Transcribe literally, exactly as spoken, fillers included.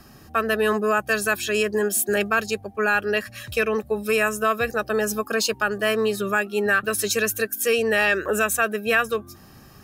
pandemią była też zawsze jednym z najbardziej popularnych kierunków wyjazdowych, natomiast w okresie pandemii z uwagi na dosyć restrykcyjne zasady wjazdu